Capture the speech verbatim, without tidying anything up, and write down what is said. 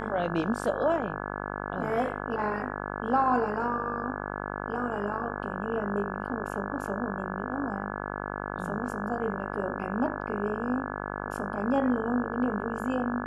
rồi bỉm sữa ấy. Ừ. Đấy là lo là lo lo là lo kiểu như là mình không được sống cuộc sống của mình nữa, mà ừ. sống cuộc sống gia đình là kiểu đánh mất cái cuộc sống cá nhân, đúng không, những cái niềm vui riêng.